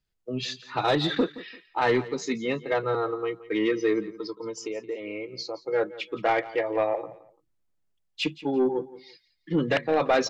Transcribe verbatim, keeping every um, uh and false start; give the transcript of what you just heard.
um estágio, aí eu consegui entrar na, numa empresa, aí depois eu comecei a D M, só pra, tipo, dar aquela, tipo, dar aquela base